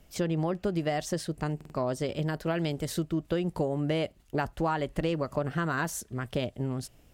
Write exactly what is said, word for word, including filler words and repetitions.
molto diverse su tante cose, e naturalmente su tutto incombe l'attuale tregua con Hamas, ma che non